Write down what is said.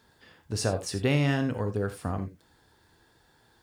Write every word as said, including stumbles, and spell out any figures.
the South Sudan, or they're from